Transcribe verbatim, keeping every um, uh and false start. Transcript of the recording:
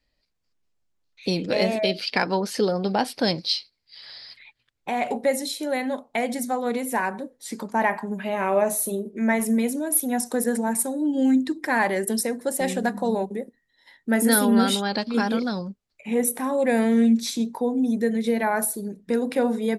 E, e ficava oscilando bastante. É, o peso chileno é desvalorizado, se comparar com o real, assim, mas mesmo assim as coisas lá são muito caras. Não sei o que você achou da Hum. Colômbia, mas assim, Não, no lá não era caro, Chile, não. restaurante, comida no geral, assim, pelo que eu vi, é